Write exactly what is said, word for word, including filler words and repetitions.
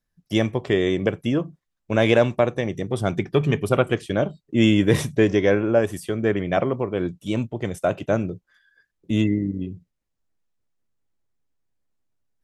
tiempo que he invertido, una gran parte de mi tiempo, o sea, en TikTok, y me puse a reflexionar y de, de llegar a la decisión de eliminarlo por el tiempo que me estaba quitando. Y